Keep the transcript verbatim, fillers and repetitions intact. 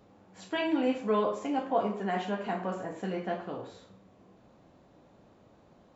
Springleaf Road Singapore International Campus and Seletar Close